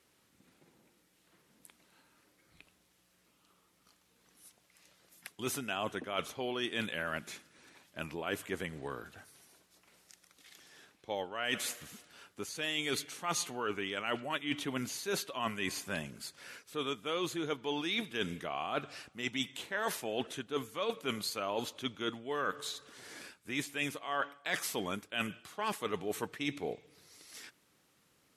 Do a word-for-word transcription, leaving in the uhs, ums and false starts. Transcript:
Listen now to God's holy, inerrant, and life-giving word. Paul writes, the saying is trustworthy, and I want you to insist on these things, so that those who have believed in God may be careful to devote themselves to good works. These things are excellent and profitable for people.